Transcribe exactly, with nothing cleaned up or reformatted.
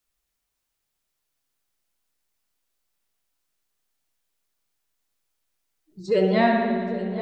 Génial, génial.